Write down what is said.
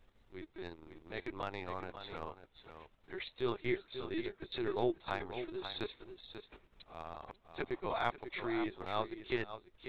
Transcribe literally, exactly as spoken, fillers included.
we've been we've making money on it, so, so they're still here. So these are considered old timers for this system. Uh, typical apple trees when I was a kid.